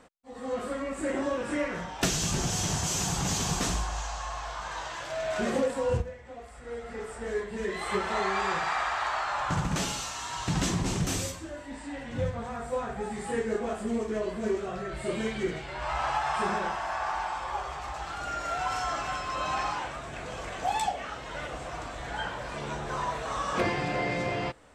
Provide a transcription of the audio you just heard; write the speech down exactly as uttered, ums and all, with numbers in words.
Because he saved their butts, we won't be able to play without him, so thank you. So,